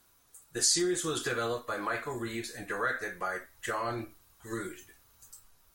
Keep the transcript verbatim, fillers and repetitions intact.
The series was developed by Michael Reaves and directed by Jon Greude.